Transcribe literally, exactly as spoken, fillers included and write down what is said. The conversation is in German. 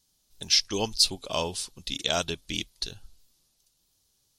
Ein Sturm zog auf und die Erde bebte.